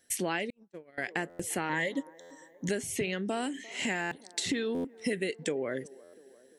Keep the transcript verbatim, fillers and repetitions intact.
sliding door at the side. The Samba had two pivot doors.